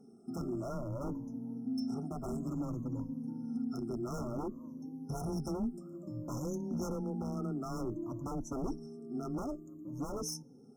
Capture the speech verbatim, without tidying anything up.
இந்த நாள் ரொம்ப பயங்கரமா இருக்கணும். அந்த நாள் பெரிதும் பயங்கரமான நாள் அப்படின்னு சொல்லி நம்ம